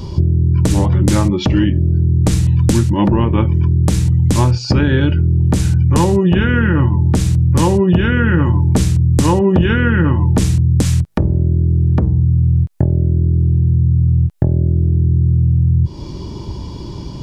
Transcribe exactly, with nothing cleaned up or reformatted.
walking down the street with my brother. I said, oh yeah, oh yeah, oh yeah.